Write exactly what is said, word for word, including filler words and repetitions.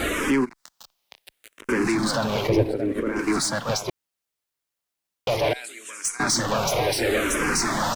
Stanie kezdetben rádiószerkesztő.